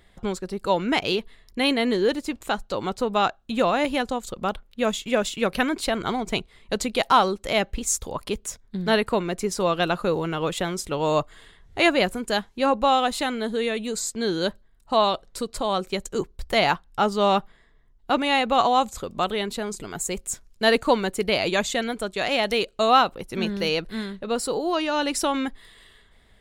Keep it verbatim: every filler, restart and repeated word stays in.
att någon ska tycka om mig. Nej, nej, nu är det typ tvärtom. Att så bara, jag är helt avtrubbad. Jag, jag, jag kan inte känna någonting. Jag tycker allt är pisstråkigt mm. när det kommer till så relationer och känslor och jag vet inte. Jag bara känner hur jag just nu har totalt gett upp det. Alltså, ja, men jag är bara avtrubbad rent känslomässigt. När det kommer till det. Jag känner inte att jag är det i övrigt i mm, mitt liv. Mm. Jag bara så, åh, jag liksom